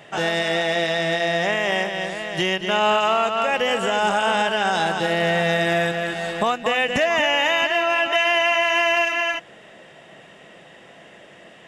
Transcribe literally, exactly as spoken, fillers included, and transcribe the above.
जिना कर ज़हरा दे होंदे